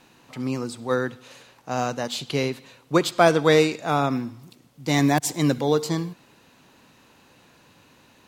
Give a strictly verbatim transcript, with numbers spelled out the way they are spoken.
Doctor Mila's word uh, that she gave, which, by the way, um, Dan, that's in the bulletin.